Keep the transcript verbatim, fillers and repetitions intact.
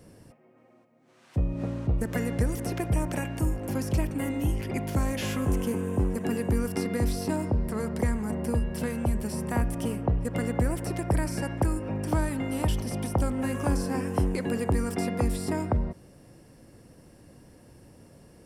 Я полюбила в тебе доброту, твой взгляд на мир и твои шутки. Я полюбила в тебе все, твою прямоту, твои недостатки. Я полюбила в тебе красоту, твою нежность, бездонные глаза. Я полюбила в тебе все.